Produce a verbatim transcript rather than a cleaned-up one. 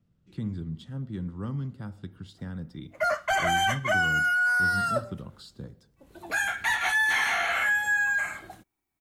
Kingdom championed Roman Catholic Christianity, whereas Novgorod was an Orthodox state.